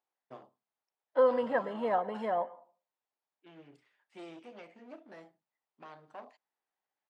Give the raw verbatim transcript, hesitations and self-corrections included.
Rồi. Ừ, mình hiểu, mình Ờ. hiểu, mình hiểu. Ừm, thì cái ngày thứ nhất này, bạn có